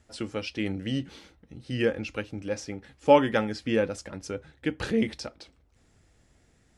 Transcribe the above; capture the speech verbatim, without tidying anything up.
zu verstehen, wie hier entsprechend Lessing vorgegangen ist, wie er das Ganze geprägt hat.